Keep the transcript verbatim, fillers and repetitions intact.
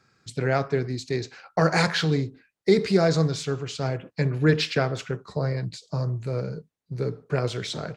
that are out there these days are actually A P Is on the server side and rich JavaScript client on the, the browser side.